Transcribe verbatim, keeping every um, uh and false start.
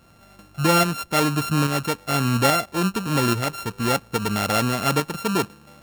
dan sekaligus mengajak Anda untuk melihat setiap kebenaran yang ada tersebut.